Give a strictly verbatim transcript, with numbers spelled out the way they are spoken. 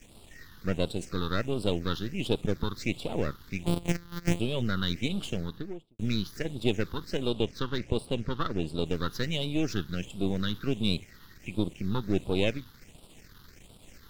Badacze z Colorado zauważyli, że proporcje ciała wpływają na największą otyłość w miejscach, gdzie w epoce lodowcowej postępowały zlodowacenia i o żywność było najtrudniej. Figurki mogły pojawić